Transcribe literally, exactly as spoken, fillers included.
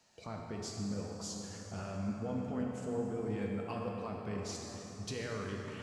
plant-based milks, um, one point four billion other plant-based dairy.